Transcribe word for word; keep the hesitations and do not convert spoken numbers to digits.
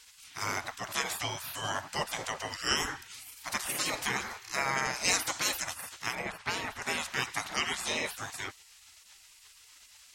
uh, the potential for Portland to do here, but at the same time, uh, he has to pay for it. And he's paying for these great technologies, for example.